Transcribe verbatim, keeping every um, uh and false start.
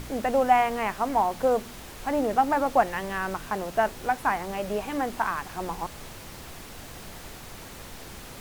หนูจะดูแลยังไงอะคะหมอคือพอดีหนูต้องไปประกวดนางงามอะค่ะหนูจะรักษายังไงดีให้มันสะอาดค่ะหมอ